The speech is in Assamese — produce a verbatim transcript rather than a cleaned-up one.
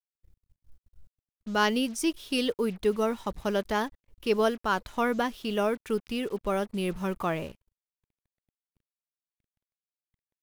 বাণিজ্যিক শিল উদ্যোগৰ সফলতা কেৱল পাথৰ বা শিলৰ ত্ৰুটিৰ ওপৰত নিৰ্ভৰ কৰে।